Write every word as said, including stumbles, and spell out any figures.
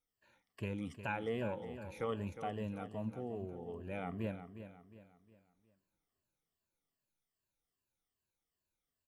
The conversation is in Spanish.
que él instale o que yo le instale en la compu le hagan bien.